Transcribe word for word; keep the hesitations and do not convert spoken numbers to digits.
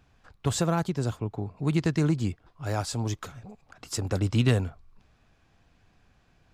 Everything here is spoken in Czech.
To se vrátíte za chvilku, uvidíte ty lidi. A já jsem mu říkal, teď jsem tady týden.